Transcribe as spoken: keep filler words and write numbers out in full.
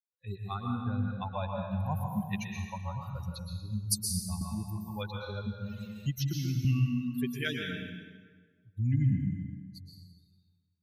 A I-Modelle arbeiten darf im H R-Bereich, also Technologien Daten verarbeitet werden, die bestimmten Kriterien genügen.